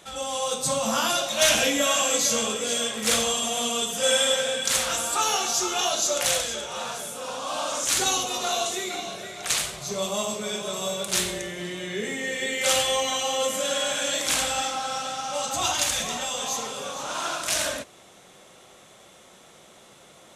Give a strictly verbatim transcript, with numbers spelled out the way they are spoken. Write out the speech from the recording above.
با تو حق احیا شده یازه دستا شورا شده جاودانی جاودانی یازه با تو حق احیا شده